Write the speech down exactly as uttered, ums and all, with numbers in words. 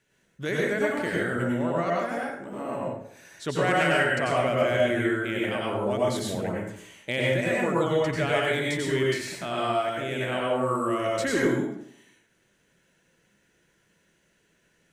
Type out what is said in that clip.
They, they, they don't care anymore about that. No. So Brad and I are going to talk about that here in hour one this morning. And then we're going to dive into it uh, in hour uh, two.